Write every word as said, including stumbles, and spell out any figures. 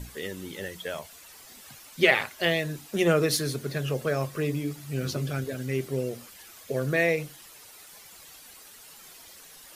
in the N H L. Yeah, and, you know, this is a potential playoff preview, you know, sometime down in April or May.